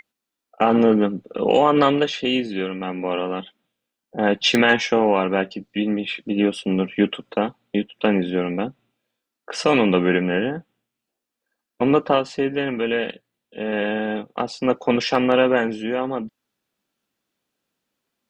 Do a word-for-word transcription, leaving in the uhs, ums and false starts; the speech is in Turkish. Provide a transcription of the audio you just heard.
Anladım. O anlamda şey izliyorum ben bu aralar. Ee, Çimen Show var, belki bilmiş biliyorsundur, YouTube'da. YouTube'dan izliyorum ben. Kısa onun da bölümleri. Onu da tavsiye ederim, böyle e, aslında konuşanlara benziyor ama